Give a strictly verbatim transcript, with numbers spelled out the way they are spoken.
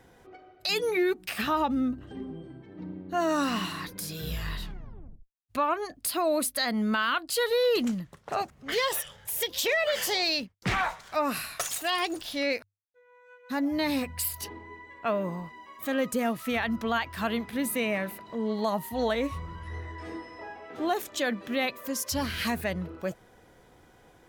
In you come. Ah, oh, dear. Burnt toast and margarine. Oh, yes, security. Oh, thank you. And next. Oh, Philadelphia and blackcurrant preserve. Lovely. Lift your breakfast to heaven with